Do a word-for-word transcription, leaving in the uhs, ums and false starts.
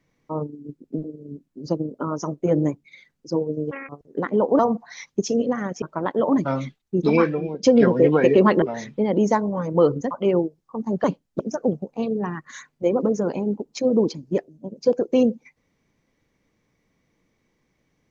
ờ, ừm, dòng ờ, dòng tiền này, rồi ờ, lãi lỗ đâu, thì chị nghĩ là chỉ có lãi lỗ này, Vâng, thì các đúng rồi, bạn đúng rồi, chưa nhìn được kiểu cái như vậy cái kế ấy. hoạch đó, Vâng, nên là đi ra ngoài mở rất đều không thành cảnh. Cũng rất ủng hộ em là nếu mà bây giờ em cũng chưa đủ trải nghiệm, em cũng chưa tự tin